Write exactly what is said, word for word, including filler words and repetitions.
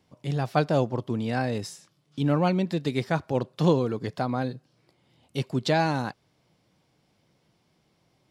es la falta de oportunidades y normalmente te quejas por todo lo que está mal. Escuchá